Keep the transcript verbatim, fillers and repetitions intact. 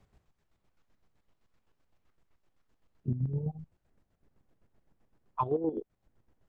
Hmm, aku